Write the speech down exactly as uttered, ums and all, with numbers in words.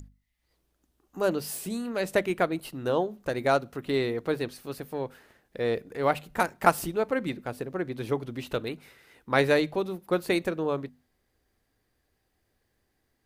Mano, sim, mas tecnicamente não, tá ligado? Porque, por exemplo, se você for... é, eu acho que ca- cassino é proibido, cassino é proibido, o jogo do bicho também. Mas aí quando, quando você entra no âmbito